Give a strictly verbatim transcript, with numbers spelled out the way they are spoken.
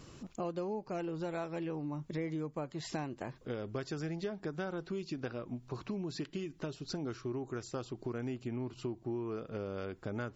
او د و کالو زرا غلومه ریډیو پاکستان ته. بچا زرینجان کدا راتوي چې د پښتو موسیقي تاسو څنګه شروع کړه؟ تاسو کورنۍ کې نور څوک کنه